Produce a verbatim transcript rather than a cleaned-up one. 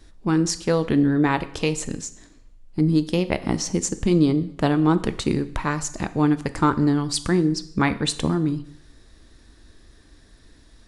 one skilled in rheumatic cases, and he gave it as his opinion that a month or two passed at one of the continental springs might restore me.